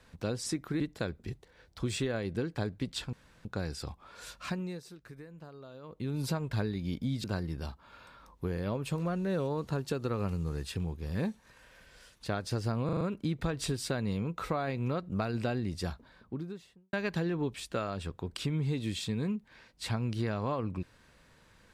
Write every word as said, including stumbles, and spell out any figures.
달 시크릿 달빛, 도시의 아이들 달빛 창가에서 한예슬 그댄 달라요. 윤상 달리기, 이주 달리다. 왜 엄청 많네요. 달자 들어가는 노래 제목에. 자, 차상은 이팔칠사 님 Crying Not 말 달리자. 우리도 신나게 달려봅시다 하셨고, 김혜주 씨는 장기하와 얼굴